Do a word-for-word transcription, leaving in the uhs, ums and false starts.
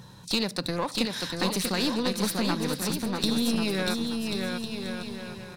теле в татуировке, эти слои будут восстанавливаться. И